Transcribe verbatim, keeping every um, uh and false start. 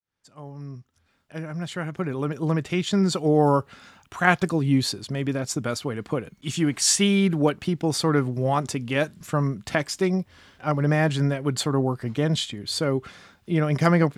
its own, I'm not sure how to put it, lim- limitations or practical uses. Maybe that's the best way to put it. If you exceed what people sort of want to get from texting, I would imagine that would sort of work against you. So, you know, in coming up